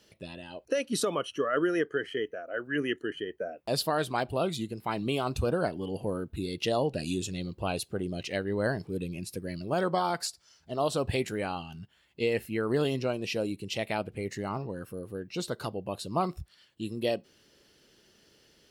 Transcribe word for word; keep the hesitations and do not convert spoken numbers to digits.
that out. Thank you so much, Joy. I really appreciate that. I really appreciate that. As far as my plugs, you can find me on Twitter at Little Horror P H L. That username applies pretty much everywhere, including Instagram and Letterboxd, and also Patreon. If you're really enjoying the show, you can check out the Patreon, where for, for just a couple bucks a month, you can get